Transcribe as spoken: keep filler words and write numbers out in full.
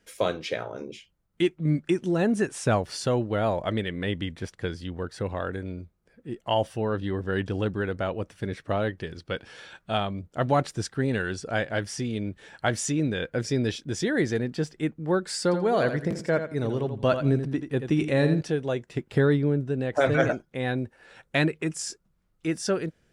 fun challenge. It it lends itself so well. I mean, it may be just because you work so hard and all four of you are very deliberate about what the finished product is. But um, I've watched the screeners. I, I've seen I've seen the I've seen the the series, and it just it works so, so well. well. Everything's got, got you know a little, little button, button at the, at the, the end, end to like to carry you into the next thing, and, and and it's it's so. It,